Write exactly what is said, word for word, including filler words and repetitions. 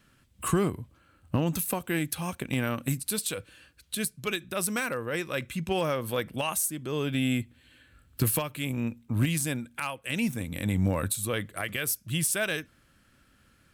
crew. I want the fuck are they talking? You know, he's just a, just, but it doesn't matter, right? Like people have like lost the ability to fucking reason out anything anymore. It's just like, I guess he said it.